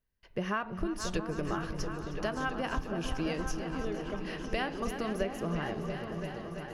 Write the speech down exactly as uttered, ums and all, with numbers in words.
Wir haben Kunststücke gemacht. Dann haben wir Affen gespielt. Bernd musste um sechs Uhr heim.